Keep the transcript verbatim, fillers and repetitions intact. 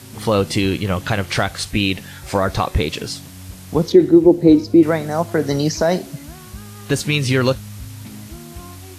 flow to, you know, kind of track speed for our top pages. What's your Google page speed right now for the new site? This means you're looking